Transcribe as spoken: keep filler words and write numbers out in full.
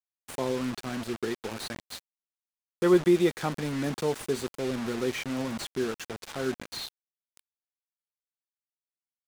following times of great blessings. There would be the accompanying mental, physical, and relational and spiritual tiredness.